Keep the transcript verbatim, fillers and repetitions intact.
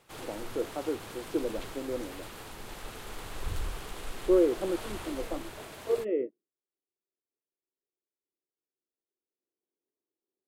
黄色，它是持续了两千多年的。对，他们经常的上对。